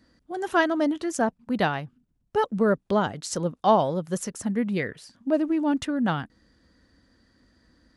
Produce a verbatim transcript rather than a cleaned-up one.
When the final minute is up, we die. But we're obliged to live all of the six hundred years, whether we want to or not.